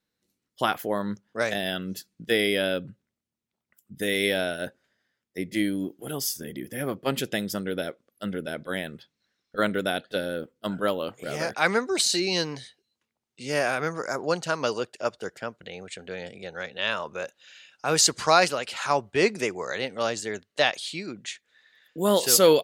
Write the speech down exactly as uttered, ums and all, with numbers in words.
platform, right? And they uh, they uh, they do what else do they do? They have a bunch of things under that under that brand or under that uh, umbrella. Rather. Yeah, I remember seeing. Yeah, I remember at one time I looked up their company, which I'm doing it again right now, but I was surprised like how big they were. I didn't realize they're that huge. Well, so, so